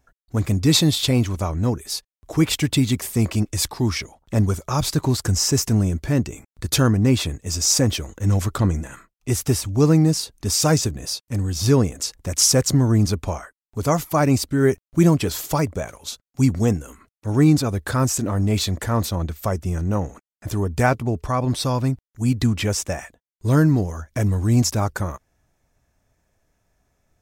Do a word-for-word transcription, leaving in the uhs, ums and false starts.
When conditions change without notice, quick strategic thinking is crucial. And with obstacles consistently impending, determination is essential in overcoming them. It's this willingness, decisiveness, and resilience that sets Marines apart. With our fighting spirit, we don't just fight battles, we win them. Marines are the constant our nation counts on to fight the unknown. And through adaptable problem solving, we do just that. Learn more at marines dot com.